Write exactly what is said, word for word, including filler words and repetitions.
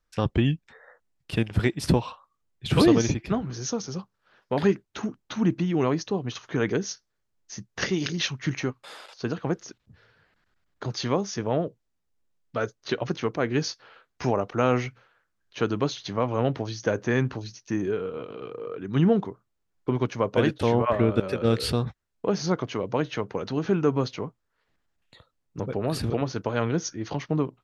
C'est un pays qui a une vraie histoire. Et je trouve ça Oui, c'est- magnifique. non, mais c'est ça, c'est ça. Bon, après, tous tous les pays ont leur histoire, mais je trouve que la Grèce, c'est très riche en culture. C'est-à-dire qu'en fait, quand tu y vas, c'est vraiment, bah, tu- en fait, tu vas pas à Grèce pour la plage. Tu vas de base, tu y vas vraiment pour visiter Athènes, pour visiter euh, les monuments, quoi. Comme quand tu vas à Ouais, les Paris, tu vas, temples d'Athéna, tout euh, ça. ouais, c'est ça, quand tu vas à Paris, tu vas pour la Tour Eiffel de base, tu vois. Donc Ouais, pour moi, c'est pour vrai. moi, c'est pareil en Grèce, et franchement, de-